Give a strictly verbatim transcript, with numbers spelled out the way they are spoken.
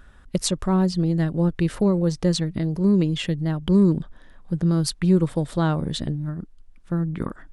It surprised me that what before was desert and gloomy should now bloom with the most beautiful flowers and verdure.